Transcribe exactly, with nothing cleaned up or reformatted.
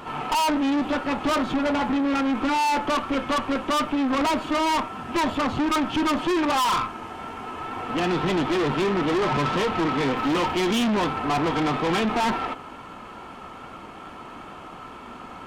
Al minuto catorce de la primera mitad, toque, toque, toque y golazo, dos a cero el Chino Silva. Ya no sé ni qué decir, mi querido José, porque lo que vimos más lo que nos comentas